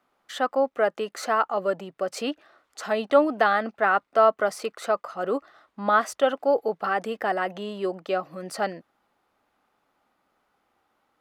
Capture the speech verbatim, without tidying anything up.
वर्षको प्रतीक्षा अवधिपछि, छैटौँ दान प्राप्त प्रशिक्षकहरू मास्टरको उपाधिका लागि योग्य हुन्छन्।